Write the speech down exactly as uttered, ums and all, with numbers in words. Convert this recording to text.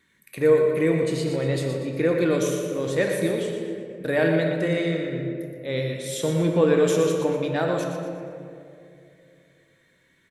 Creo, creo muchísimo en eso y creo que los, los hercios realmente eh, son muy poderosos combinados